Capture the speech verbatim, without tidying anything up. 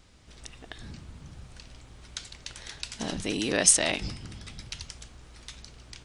of the U S A.